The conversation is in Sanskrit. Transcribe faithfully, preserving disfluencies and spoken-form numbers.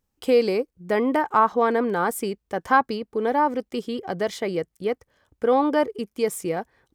खेले दण्ड आह्वानं नासीत् तथापि पुनरावृत्तिः अदर्शयत् यत् प्रोङ्गर् इत्यस्य